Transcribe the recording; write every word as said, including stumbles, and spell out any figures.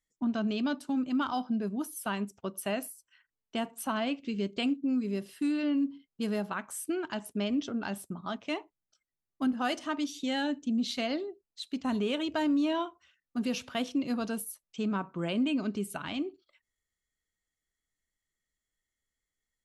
Unternehmertum immer auch ein Bewusstseinsprozess, der zeigt, wie wir denken, wie wir fühlen, wie wir wachsen als Mensch und als Marke. Und heute habe ich hier die Michelle Spitaleri bei mir und wir sprechen über das Thema Branding und Design.